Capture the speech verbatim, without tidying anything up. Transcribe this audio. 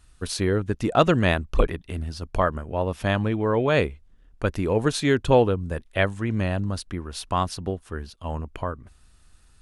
overseer that the other man put it in his apartment while the family were away. But the overseer told him that every man must be responsible for his own apartment.